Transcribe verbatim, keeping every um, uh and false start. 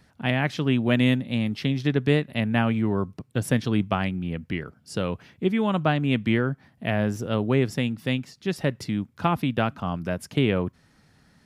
I actually went in and changed it a bit, and now you are essentially buying me a beer. So if you want to buy me a beer as a way of saying thanks, just head to ko fi dot com. That's K O